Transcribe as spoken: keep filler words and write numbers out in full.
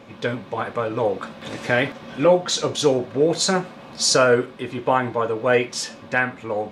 You don't buy it by log, okay? Logs absorb water, so if you're buying by the weight, damp log